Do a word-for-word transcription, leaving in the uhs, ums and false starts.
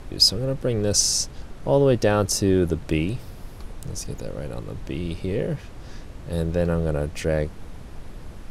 So I'm going to bring this all the way down to the B. Let's get that right on the B here. And then I'm going to drag